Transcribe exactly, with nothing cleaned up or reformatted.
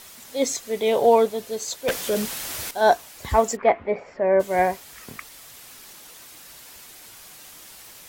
this video or the description uh, how to get this server.